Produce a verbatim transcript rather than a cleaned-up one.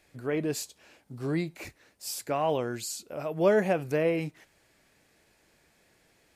greatest Greek scholars, uh, where have they